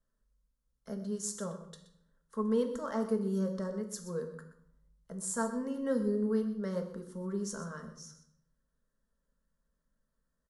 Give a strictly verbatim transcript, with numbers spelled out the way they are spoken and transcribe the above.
And he stopped, for mental agony had done its work, and suddenly Nahum went mad before his eyes.